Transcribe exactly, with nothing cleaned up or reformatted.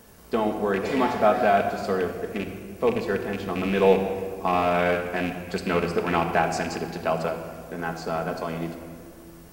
don't worry too much about that. Just sort of, if you focus your attention on the middle uh, and just notice that we're not that sensitive to delta, then that's, uh, that's all you need to